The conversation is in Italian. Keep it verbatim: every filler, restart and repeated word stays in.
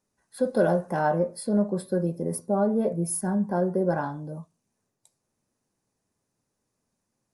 Sotto l'altare sono custodite le spoglie di sant'Aldebrando.